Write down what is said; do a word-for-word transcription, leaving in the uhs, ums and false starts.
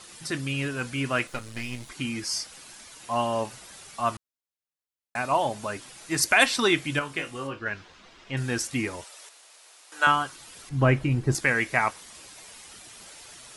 to me to be like the main piece of um at all. Like, especially if you don't get Lilligren in this deal. Not liking Kasperi Cap.